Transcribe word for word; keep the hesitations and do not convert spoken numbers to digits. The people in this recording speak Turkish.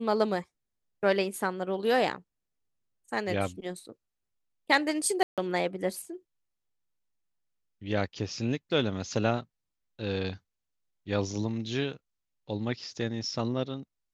yapılmalı mı? Böyle insanlar oluyor ya. Sen ne Ya düşünüyorsun? Kendin için de yorumlayabilirsin. ya kesinlikle öyle. Mesela e, yazılımcı olmak isteyen insanların